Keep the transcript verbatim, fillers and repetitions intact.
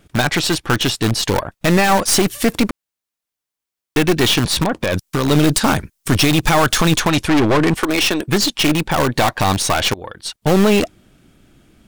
mattresses purchased in-store. And now, save fifty percent edition smart beds for a limited time. For J D Power twenty twenty-three award information, visit j d power dot com slash awards. Only